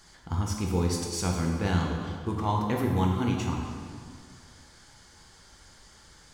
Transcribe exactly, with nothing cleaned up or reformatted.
a husky-voiced southern belle who called everyone Honeycharm.